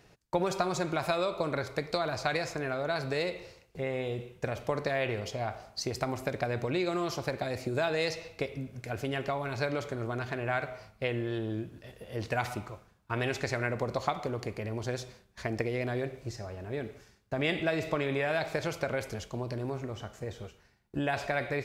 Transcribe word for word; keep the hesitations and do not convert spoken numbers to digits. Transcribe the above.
¿Cómo estamos emplazados con respecto a las áreas generadoras de eh, transporte aéreo? O sea, si estamos cerca de polígonos o cerca de ciudades, que, que al fin y al cabo van a ser los que nos van a generar el, el tráfico, a menos que sea un aeropuerto hub, que lo que queremos es gente que llegue en avión y se vaya en avión. También la disponibilidad de accesos terrestres, cómo tenemos los accesos. Las características